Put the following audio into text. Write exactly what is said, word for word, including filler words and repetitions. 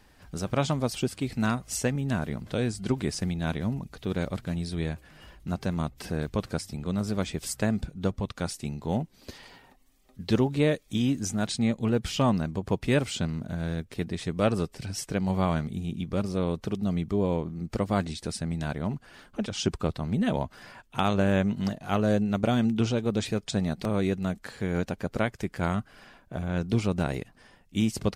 Zapraszam Was wszystkich na seminarium. To jest drugie seminarium, które organizuję na temat podcastingu. Nazywa się Wstęp do podcastingu. Drugie i znacznie ulepszone, bo po pierwszym, kiedy się bardzo stremowałem i, i bardzo trudno mi było prowadzić to seminarium, chociaż szybko to minęło, ale, ale nabrałem dużego doświadczenia. To jednak taka praktyka dużo daje. I